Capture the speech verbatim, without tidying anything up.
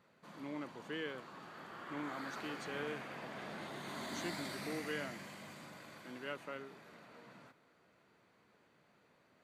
Nogle er på ferie, nogle har måske taget cyklen til gode vejr, men i hvert fald